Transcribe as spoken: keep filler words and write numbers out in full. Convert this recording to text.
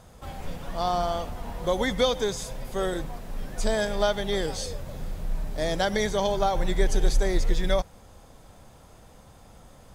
Uh, but we've built this for ten, eleven years. And that means a whole lot when you get to the stage, because you know